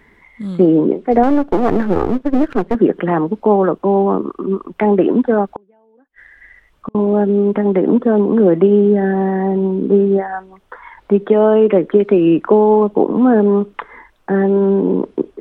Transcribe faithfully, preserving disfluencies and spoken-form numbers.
Ừ. Thì những cái đó nó cũng ảnh hưởng. Thứ nhất là cái việc làm của cô là cô trang điểm cho cô dâu đó. Cô um, trang điểm cho những người đi uh, đi uh, đi chơi rồi kia, thì cô cũng um, um,